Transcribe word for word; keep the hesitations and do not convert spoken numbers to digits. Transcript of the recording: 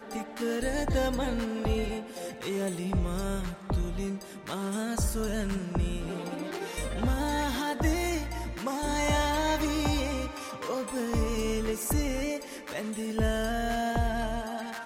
තිකරදමන්නේ එයලි මා තුලින් මා සොයන්නේ මා හදේ මායාවී ඔබ එලෙසේ පැඳිලා